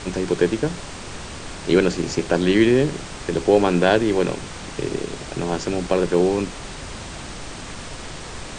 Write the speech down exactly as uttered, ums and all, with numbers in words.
preguntas hipotéticas. Y bueno, si, si estás libre, te lo puedo mandar y bueno, eh, nos hacemos un par de preguntas.